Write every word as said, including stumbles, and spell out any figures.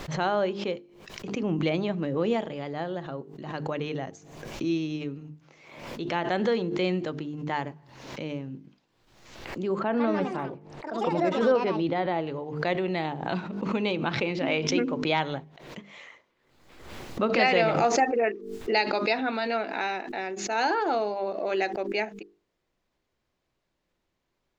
sábado dije, este cumpleaños me voy a regalar las, las acuarelas. Y, y cada tanto intento pintar. Eh, dibujar no me sale. Como que yo tengo que mirar algo, buscar una, una imagen ya hecha y copiarla. ¿Vos qué haces? Claro, o sea, pero ¿la copias a mano a, a alzada o, o la copias?